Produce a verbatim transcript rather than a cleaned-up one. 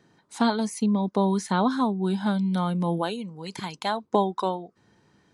法律事務部稍後會向內務委員會提交報告